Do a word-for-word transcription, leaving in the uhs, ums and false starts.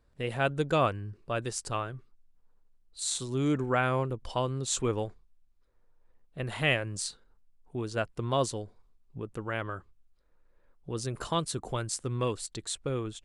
They had the gun, by this time, slewed round upon the swivel, and Hans, who was at the muzzle with the rammer, was in consequence the most exposed.